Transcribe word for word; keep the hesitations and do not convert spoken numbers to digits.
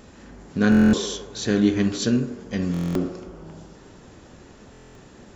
Nandos Sally Hansen and Viu